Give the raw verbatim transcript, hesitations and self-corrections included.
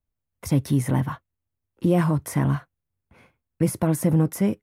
Třetí zleva. Jeho cela. Vyspal se v noci